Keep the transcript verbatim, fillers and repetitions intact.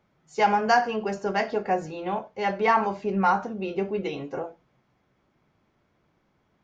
Siamo andati in questo vecchio casino e abbiamo filmato il video qui dentro.